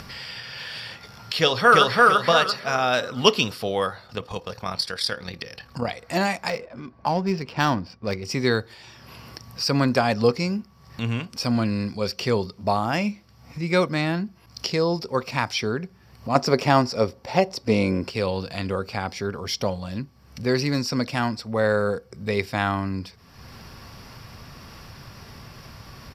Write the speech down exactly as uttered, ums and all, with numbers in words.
kill her, kill her but uh, looking for the Poplik monster certainly did. Right. And I, I all these accounts, like it's either someone died looking, mm-hmm. someone was killed by the Goat Man, killed or captured. Lots of accounts of pets being killed and or captured or stolen. There's even some accounts where they found